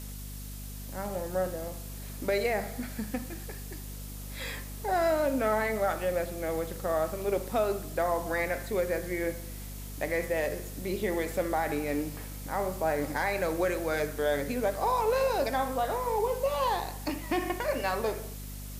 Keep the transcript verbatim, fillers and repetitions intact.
I don't want to run though. But yeah. Oh, no, I ain't go out there unless you know what you call. Some little pug dog ran up to us as we were, I guess, that be here with somebody, and I was like, I didn't know what it was, bro. He was like, oh, look, and I was like, oh, what's that? And I looked,